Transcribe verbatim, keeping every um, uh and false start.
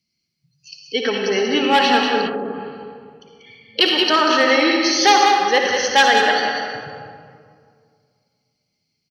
Et comme vous avez vu, moi j'ai un faux nom. Et pourtant, je l'ai eu sans être Star Rider.